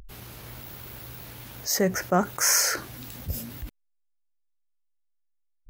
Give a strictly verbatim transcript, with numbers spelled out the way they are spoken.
Six bucks.